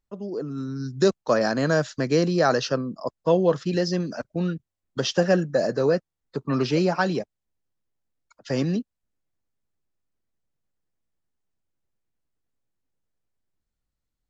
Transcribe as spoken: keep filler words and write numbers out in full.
برضو الدقة. يعني أنا في مجالي علشان أتطور فيه لازم أكون بشتغل بأدوات تكنولوجية عالية. فاهمني؟